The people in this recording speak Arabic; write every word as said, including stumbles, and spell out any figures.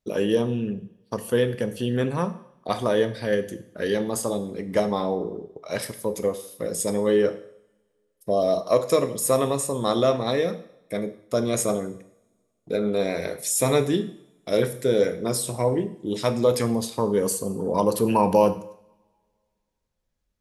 الأيام حرفيا كان في منها أحلى أيام حياتي، أيام مثلا الجامعة وآخر فترة في ثانوية. فأكتر سنة مثلا معلقة معايا كانت تانية ثانوي، لأن في السنة دي عرفت ناس صحابي لحد دلوقتي هم صحابي أصلا وعلى طول مع بعض.